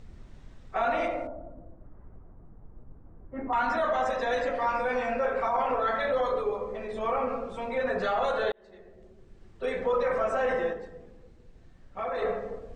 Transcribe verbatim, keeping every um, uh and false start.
અને એ પાંજરા પાસે જાય છે, પાંજરાની અંદર ખાવાનું રાખેલું હતું, એની સોરમ સૂંઘીને જવા જાય છે તો એ પોતે ફસાઈ જાય છે. હવે